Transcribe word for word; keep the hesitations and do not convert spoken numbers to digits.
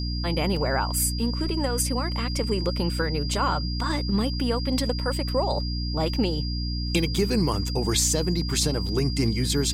find anywhere else, including those who aren't actively looking for a new job, but might be open to the perfect role, like me. In a given month, over seventy percent of LinkedIn users